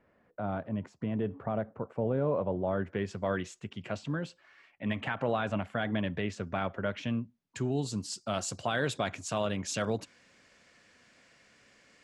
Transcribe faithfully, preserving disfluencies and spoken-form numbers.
uh, an expanded product portfolio of a large base of already sticky customers, and then capitalize on a fragmented base of bioproduction tools and uh, suppliers by consolidating several